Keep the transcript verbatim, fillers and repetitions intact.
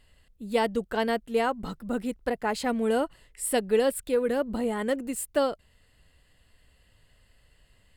या दुकानातल्या भगभगीत प्रकाशामुळं सगळंच केवढं भयानक दिसतं.